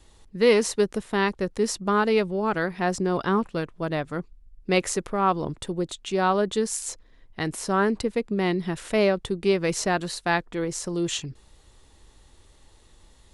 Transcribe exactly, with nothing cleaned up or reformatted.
This, with the fact that this body of water has no outlet whatever, makes a problem to which geologists and scientific men have failed to give a satisfactory solution.